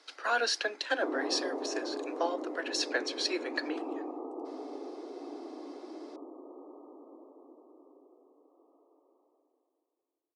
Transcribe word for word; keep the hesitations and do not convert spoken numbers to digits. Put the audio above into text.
Protestant tenebrae services involve the participants receiving communion.